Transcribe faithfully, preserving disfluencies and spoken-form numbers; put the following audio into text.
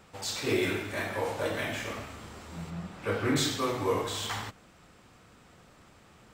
scale and of dimension. Mm-hmm. The principle works